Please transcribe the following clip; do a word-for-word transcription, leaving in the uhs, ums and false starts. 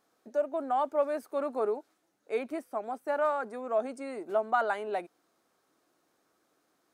भीतर को न प्रवेश करू करू एठी समस्यार जो रही लंबा लाइन लगी